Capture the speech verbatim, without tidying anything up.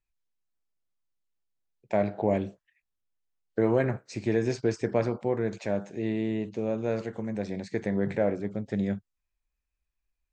tal cual. Pero bueno, si quieres después te paso por el chat eh, todas las recomendaciones que tengo de creadores de contenido.